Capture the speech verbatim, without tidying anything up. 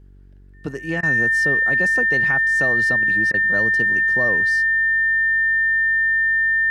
But the, yeah, that's so... I guess like they'd have to sell it to somebody who's like relatively close.